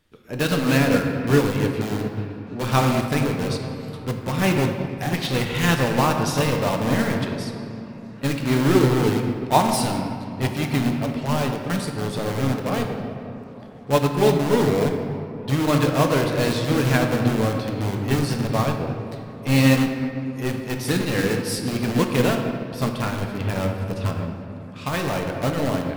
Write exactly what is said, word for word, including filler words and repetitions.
It doesn't matter, really, if you, how you think of this. The Bible actually has a lot to say about marriages. And it can be really, really awesome if you can apply the principles that are in the Bible. Well, the golden rule, do unto others as you would have them do unto you, is in the Bible. And it, it's in there. It's, you can look it up sometime if you have the time. Highlight it, underline it.